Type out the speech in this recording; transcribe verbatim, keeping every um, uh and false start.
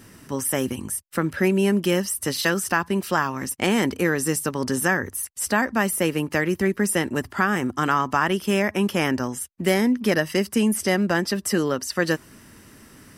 savings. From premium gifts to show-stopping flowers and irresistible desserts, start by saving thirty-three percent with Prime on all body care and candles. Then get a fifteen-stem bunch of tulips for just